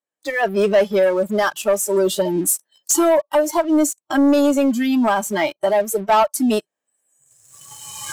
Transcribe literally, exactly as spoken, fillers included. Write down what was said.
Doctor Aviva here with Natural Solutions. So I was having this amazing dream last night that I was about to meet